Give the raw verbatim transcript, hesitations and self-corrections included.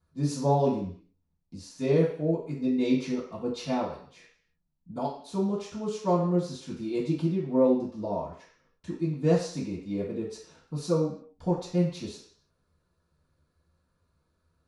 This volume is therefore in the nature of a challenge, not so much to astronomers as to the educated world at large, to investigate the evidence for so portentous